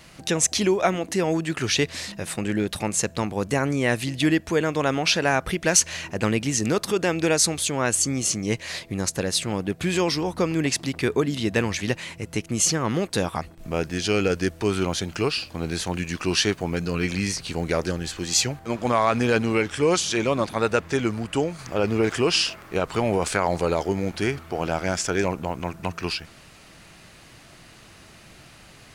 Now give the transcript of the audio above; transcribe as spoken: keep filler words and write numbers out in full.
quinze kilos à monter en haut du clocher. Fondu le trente septembre dernier à Villedieu-les-Poêlins dans la Manche, elle a pris place dans l'église Notre-Dame de l'Assomption à Signy-Signé. Une installation de plusieurs jours, comme nous l'explique Olivier d'Allongeville, technicien monteur. Bah déjà la dépose de l'ancienne cloche, qu'on a descendu du clocher pour mettre dans l'église, qui vont garder en exposition. Donc on a ramené la nouvelle cloche et là on est en train d'adapter le mouton à la nouvelle cloche. Et après on va faire, on va la remonter pour la réinstaller dans, dans, dans, dans le clocher.